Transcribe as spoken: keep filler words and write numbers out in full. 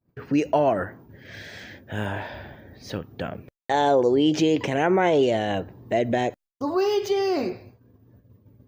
We are. Uh, so dumb. Uh, Luigi, can I have my, uh, bed back? Luigi!